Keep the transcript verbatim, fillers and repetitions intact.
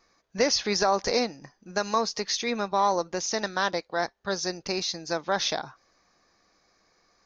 This result in the most extreme of all of the cinematic representations of Russia.